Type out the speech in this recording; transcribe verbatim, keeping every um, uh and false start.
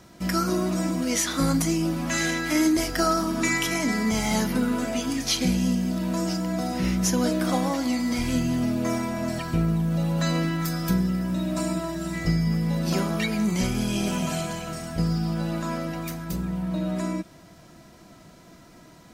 Echo is haunting, and echo can never be changed. So I call your name, your name.